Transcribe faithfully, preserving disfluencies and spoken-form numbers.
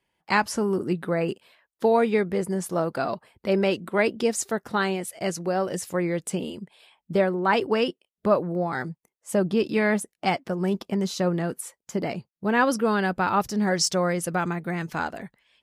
absolutely great for your business logo. They make great gifts for clients as well as for your team. They're lightweight but warm. So get yours at the link in the show notes today. When I was growing up, I often heard stories about my grandfather.